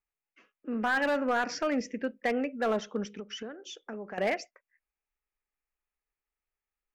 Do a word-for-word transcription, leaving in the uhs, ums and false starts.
Va graduar-se a l'Institut Tècnic de les Construccions, a Bucarest.